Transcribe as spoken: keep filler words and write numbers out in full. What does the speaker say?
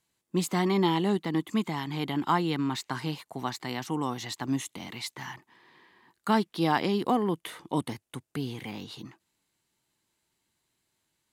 mistä hän enää löytänyt mitään heidän aiemmasta hehkuvasta ja suloisesta mysteeristään. Kaikkia ei ollut otettu piireihin.